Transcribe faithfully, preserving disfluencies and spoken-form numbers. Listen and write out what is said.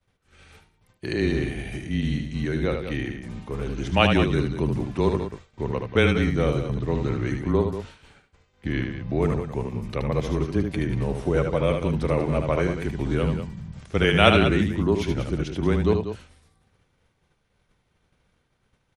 Eh, y, y oiga que con el desmayo del conductor, con la pérdida de control del vehículo, que bueno, con tan mala suerte que no fue a parar contra una pared que pudieran frenar el vehículo sin hacer estruendo.